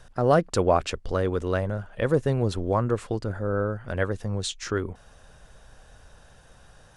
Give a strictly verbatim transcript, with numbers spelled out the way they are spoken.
I liked to watch a play with Lena. Everything was wonderful to her, and everything was true.